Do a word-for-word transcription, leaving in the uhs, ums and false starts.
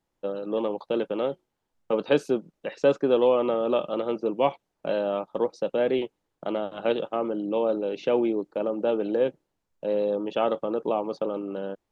لونها مختلف هناك. فبتحس بإحساس كده اللي هو أنا لا أنا هنزل بحر، آه، هروح سفاري، أنا ه- هعمل اللي هو الشوي والكلام ده بالليل. آه، مش عارف هنطلع مثلا